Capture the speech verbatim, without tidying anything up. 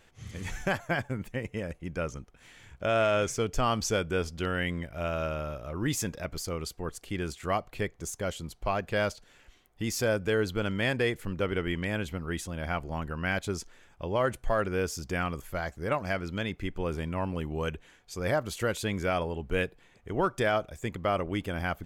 Yeah, he doesn't. Uh, so Tom said this during uh, a recent episode of Sportskeeda's Dropkick Discussions podcast. He said there has been a mandate from W W E management recently to have longer matches. A large part of this is down to the fact that they don't have as many people as they normally would, so they have to stretch things out a little bit. It worked out, I think, about a week and a half